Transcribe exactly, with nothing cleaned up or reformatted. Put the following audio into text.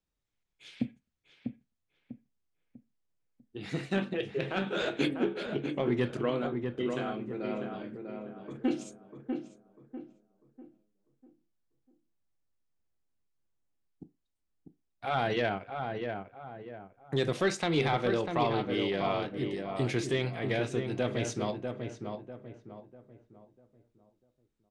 Yeah. Probably get thrown out. We get thrown out for that. For that. Ah, yeah, ah, yeah, ah, yeah. Yeah, the first time you have it, it'll probably be uh, interesting, I guess. It definitely smelled, definitely smelled, definitely smelled, definitely smelled, definitely smelled, definitely smelled.